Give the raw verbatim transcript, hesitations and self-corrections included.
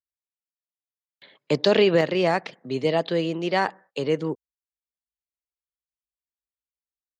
Etorri berriak bideratu egin dira eredu